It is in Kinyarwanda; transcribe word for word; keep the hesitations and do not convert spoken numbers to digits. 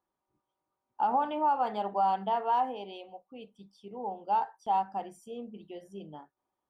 Aho niho Abanyarwanda bahereye mu kwita ikirunga cya Kalisimbi iryo zina.